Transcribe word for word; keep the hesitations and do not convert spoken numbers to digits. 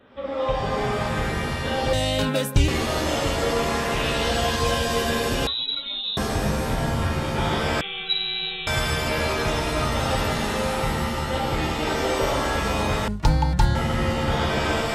El vestido